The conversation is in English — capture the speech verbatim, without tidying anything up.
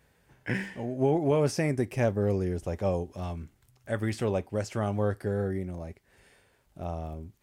What I was saying to Kev earlier is like, oh, um, every sort of like restaurant worker, you know, like, um,